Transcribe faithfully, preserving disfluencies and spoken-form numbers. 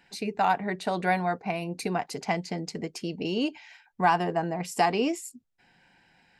She thought her children were paying too much attention to the T V rather than their studies.